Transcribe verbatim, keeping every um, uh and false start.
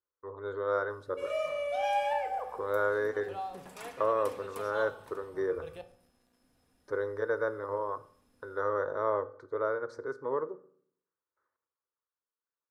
رحنا جولاري مسرح كنا اه كنا بنلعب ترنجيلة. ترنجيلة ده اللي هو اللي هو اه كنت بتقول عليه نفس الاسم برضه.